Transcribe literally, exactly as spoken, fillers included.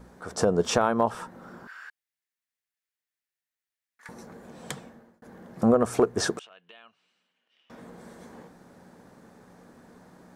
I've turned the chime off. I'm going to flip this upside down.